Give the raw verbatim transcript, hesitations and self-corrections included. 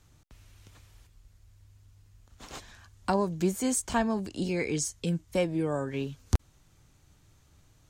Our busiest time of year is in February.